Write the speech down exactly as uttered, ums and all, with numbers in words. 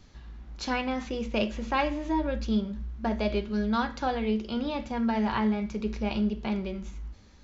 China says the exercises are routine, but that it will not tolerate any attempt by the island to declare independence.